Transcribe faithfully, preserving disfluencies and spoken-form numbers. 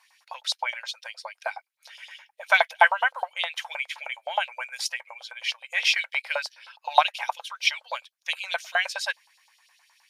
Pope's planners and things like that. In fact, I remember in twenty twenty-one when this statement was initially issued, because a lot of Catholics were jubilant, thinking that Francis had